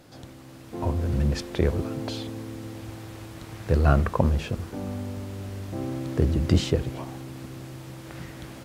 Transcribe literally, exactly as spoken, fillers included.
of the Ministry of Lands, the Land Commission, the judiciary,